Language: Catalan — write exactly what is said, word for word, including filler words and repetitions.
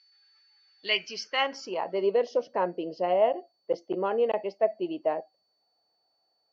L'existència de diversos càmpings a Ayr testimonien aquesta activitat.